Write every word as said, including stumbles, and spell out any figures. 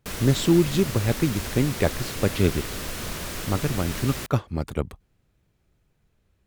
مےٚ سوٗنچ ز بہٕ ہیکہٕ یتھ کٔنۍ ٹیکس بچٲوتھ، مگر وۄنۍ چھنہٕ کانٛہہ مطلب۔